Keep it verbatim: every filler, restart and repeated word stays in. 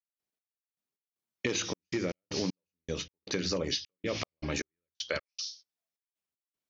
És considerat un dels millors porters de la història per la majoria d'experts.